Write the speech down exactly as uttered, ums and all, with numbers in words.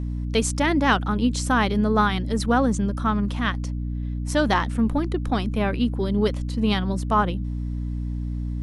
They stand out on each side in the lion as well as in the common cat, so that from point to point they are equal in width to the animal's body.